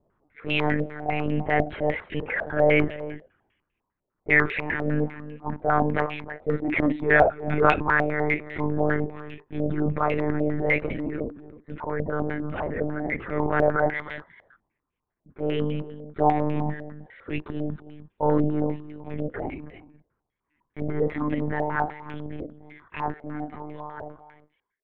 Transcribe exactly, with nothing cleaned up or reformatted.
We are knowing that just because your fans um, just because you, you admire someone and you buy their music and you support them and buy their merch or whatever, they don't freaking owe you anything. And this is something that I've seen, I've seen a lot.